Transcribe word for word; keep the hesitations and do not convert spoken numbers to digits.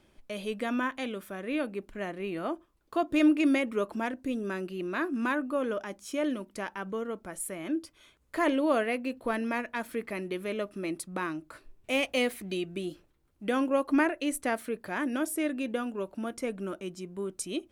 e higa mar eluf ariyo gi prariyo kopim gi medruok mar piny mangima mar golo achiel nukta aboro pasent kaluwore gi kwan mar African Development Bank (A F D B). Dongruok mar East Africa nosir gi dongruok motegno e Djibouti